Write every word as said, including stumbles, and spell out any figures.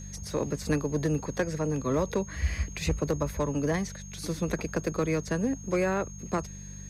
obecnego budynku, tak zwanego lotu. Czy się podoba Forum Gdańsk? Czy to są takie kategorie oceny? Bo ja patrzę